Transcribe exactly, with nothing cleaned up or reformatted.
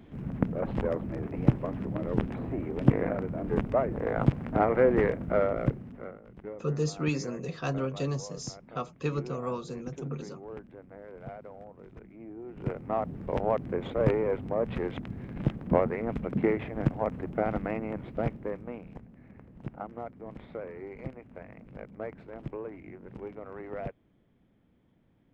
Thus tells me that he and Bunker went over to see you and you had it under advisement. Yeah, I'll tell you. Uh, uh, For this reason, the hydrogenesis have pivotal roles in metabolism. Words in there that I don't want to use, uh, not for what they say as much as for the implication and what the Panamanians think they mean. I'm not going to say anything that makes them believe that we're going to rewrite